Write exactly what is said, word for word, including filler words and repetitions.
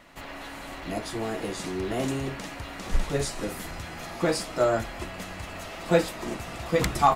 Next one is Lenny Quister Quister Quister Quistoff